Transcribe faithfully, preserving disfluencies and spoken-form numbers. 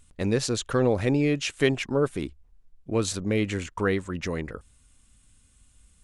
And this is Colonel Heneage Finch Murphy, was the Major's grave rejoinder.